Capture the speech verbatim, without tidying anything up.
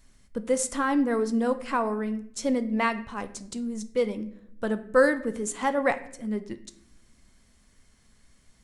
But this time there was no cowering, timid magpie to do his bidding, but a bird with his head erect and a